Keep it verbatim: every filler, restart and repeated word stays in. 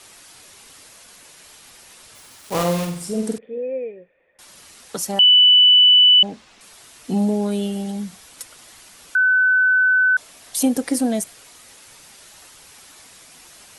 Um, siento que, o sea, muy, siento que es una